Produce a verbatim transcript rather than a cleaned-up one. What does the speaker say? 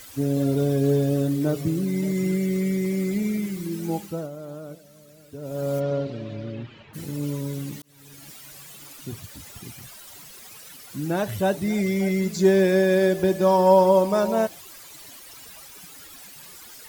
Nabi Muqaddar نه خدیجه به دامن